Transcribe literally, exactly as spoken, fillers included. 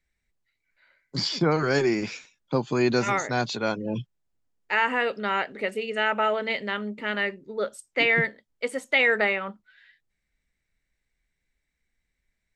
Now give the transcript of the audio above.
Alrighty. Hopefully he doesn't right. snatch it on you. I hope not, because he's eyeballing it and I'm kind of look staring. It's a stare down.